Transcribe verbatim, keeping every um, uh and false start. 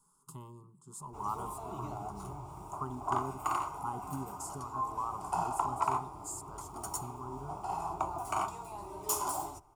Kane, just a lot of um, pretty good I P that still has a lot of life left in it, especially Tomb Raider.